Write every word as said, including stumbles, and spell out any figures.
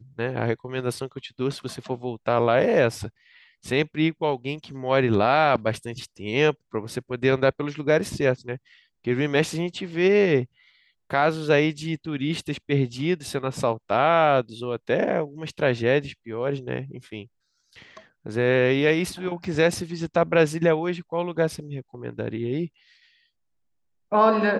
né? A recomendação que eu te dou, se você for voltar lá, é essa. Sempre ir com alguém que more lá há bastante tempo, para você poder andar pelos lugares certos, né? Porque vira e mexe a gente vê casos aí de turistas perdidos sendo assaltados, ou até algumas tragédias piores, né? Enfim. Mas é, e aí, se eu quisesse visitar Brasília hoje, qual lugar você me recomendaria aí?